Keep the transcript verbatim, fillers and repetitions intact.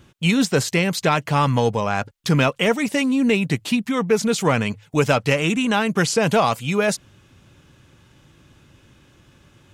Use the Stamps dot com mobile app to mail everything you need to keep your business running with up to eighty-nine percent off U S